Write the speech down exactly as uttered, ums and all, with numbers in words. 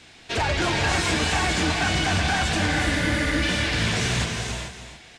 Gotta go faster, faster, faster, faster.